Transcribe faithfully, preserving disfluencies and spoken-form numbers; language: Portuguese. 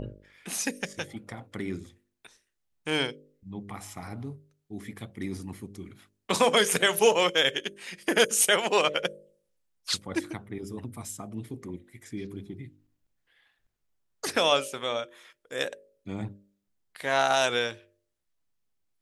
Você ficar preso É. no passado ou ficar preso no futuro? Oh, isso é boa, velho. Isso é boa. Você pode ficar preso no passado ou no futuro. O que que você ia preferir? Nossa, meu. É, Hã? cara.